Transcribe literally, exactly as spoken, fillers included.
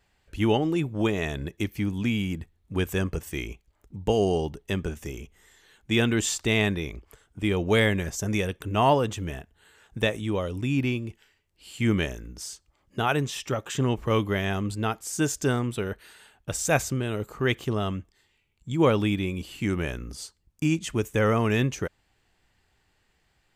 You only win if you lead with empathy, bold empathy, the understanding, the awareness, and the acknowledgement that you are leading humans, not instructional programs, not systems or assessment or curriculum. You are leading humans, each with their own interests.